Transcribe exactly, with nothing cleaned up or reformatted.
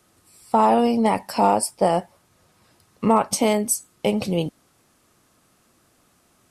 firing that caused the Montagnais inconvenience.